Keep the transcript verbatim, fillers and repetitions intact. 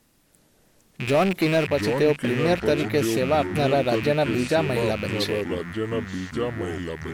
John કિનર પછી તેઓ premier તરીકે સેવા આપનારા રાજ્યના બીજા મહિલા બનશે.